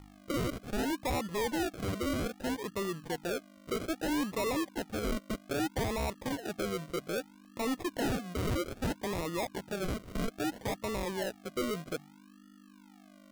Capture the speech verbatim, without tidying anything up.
ನಂತರ ಭೇದಂ ಭೇದಮರ್ಥಂ ಉಪಯುಜ್ಯತೆ ऋषिकं जलं कथनं चित्रं पानार्थम् उपयुज्यते पञ्चकं स्थापनाय अथवा स्थापनाय उपयुज्यते।